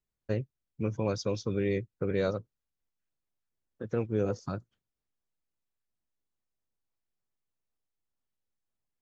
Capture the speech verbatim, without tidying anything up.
Tem uma informação sobre, sobre ela. É tranquila, sabe?